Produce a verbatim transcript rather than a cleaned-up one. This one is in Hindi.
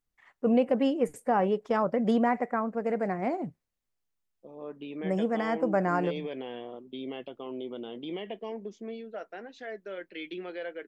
तुमने कभी इसका ये क्या होता है डीमैट अकाउंट वगैरह बनाया है? डीमैट नहीं बनाया तो अकाउंट बना लो। नहीं बनाया, डीमैट अकाउंट नहीं बनाया। डीमैट अकाउंट उसमें यूज आता है ना शायद, ट्रेडिंग वगैरह